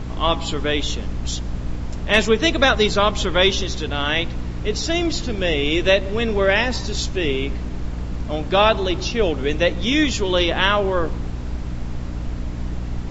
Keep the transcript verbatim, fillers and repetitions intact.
observations. As we think about these observations tonight, it seems to me that when we're asked to speak on godly children, that usually our